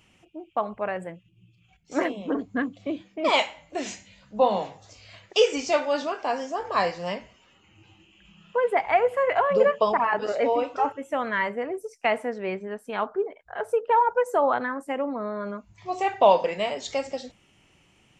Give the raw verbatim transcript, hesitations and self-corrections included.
Um pão, por exemplo. Sim. É. Bom, existem algumas vantagens a mais, né? Pois é, isso é Do pão com engraçado. Esses biscoito. profissionais, eles esquecem às vezes, assim, a opini... assim, que é uma pessoa, né? Um ser humano. Você é pobre, né? Esquece que a gente